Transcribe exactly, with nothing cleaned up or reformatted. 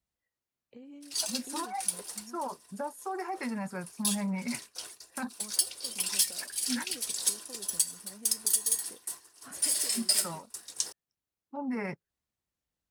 ええ、あ、いいざですね。そう、雑草で生えてるじゃないですか、その辺に。あ、確かになんか、勢力強そうですもんね。その辺にボコボって生えてる以上は。そう。なんで、